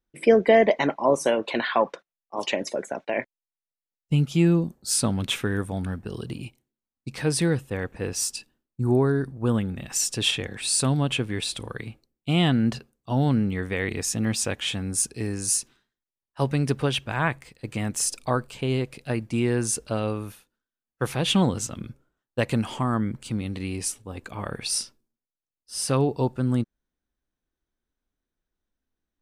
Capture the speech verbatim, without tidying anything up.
feel good and also can help all trans folks out there. Thank you so much for your vulnerability. Because you're a therapist, your willingness to share so much of your story and own your various intersections is helping to push back against archaic ideas of professionalism that can harm communities like ours. So openly